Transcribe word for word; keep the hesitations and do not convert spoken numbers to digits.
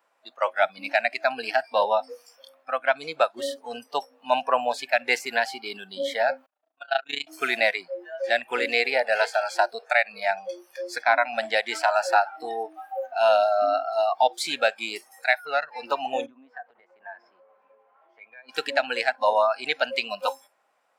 di program ini karena kita melihat bahwa program ini bagus untuk mempromosikan destinasi di Indonesia melalui kulineri. Dan kulineri adalah salah satu tren yang sekarang menjadi salah satu uh, uh, opsi bagi traveler untuk mengunjungi satu destinasi. Sehingga itu kita melihat bahwa ini penting untuk